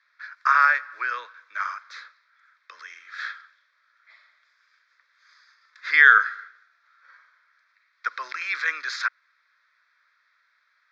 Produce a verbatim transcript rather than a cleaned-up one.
I will not believe. Here, the believing disciple